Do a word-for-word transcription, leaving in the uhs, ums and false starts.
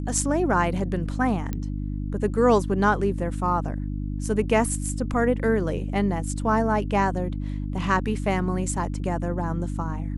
A sleigh ride had been planned, but the girls would not leave their father, so the guests departed early, and as twilight gathered, the happy family sat together round the fire.